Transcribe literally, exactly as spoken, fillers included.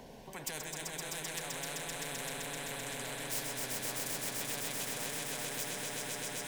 panchayat